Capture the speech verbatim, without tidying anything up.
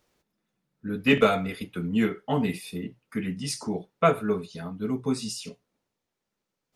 Le débat mérite mieux, en effet, que les discours pavloviens de l'opposition.